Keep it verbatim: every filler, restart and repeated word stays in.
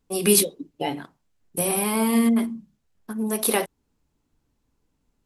にビジョンみたいな。ねえ。あんなキラ